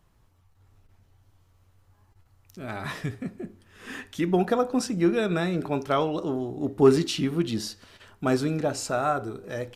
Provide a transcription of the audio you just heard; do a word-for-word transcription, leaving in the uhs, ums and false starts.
Ah, que bom que ela conseguiu, né, encontrar o, o- o positivo disso. Mas o engraçado é